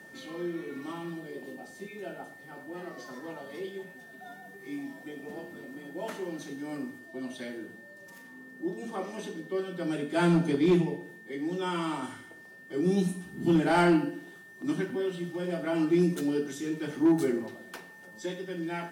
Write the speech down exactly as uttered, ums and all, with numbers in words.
Soy hermano de, de Basila, la que es abuela, que es abuela de ellos, y me, me, me gozo en el Señor conocerlo. Hubo un famoso escritor norteamericano que dijo en, una, en un funeral, no recuerdo si fue de Abraham Lincoln o del presidente Roosevelt, sé que terminaba